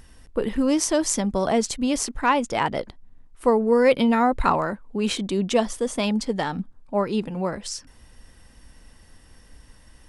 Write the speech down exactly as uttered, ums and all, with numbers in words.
But who is so simple as to be surprised at it? For were it in our power, we should do just the same to them, or even worse.